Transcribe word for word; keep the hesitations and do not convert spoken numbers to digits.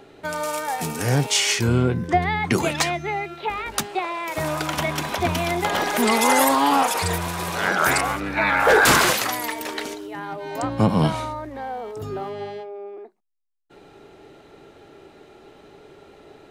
That should do it. Uh-uh.